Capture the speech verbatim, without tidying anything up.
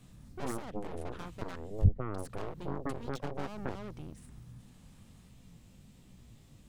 You said that for half an hour, describing the nature of our melodies.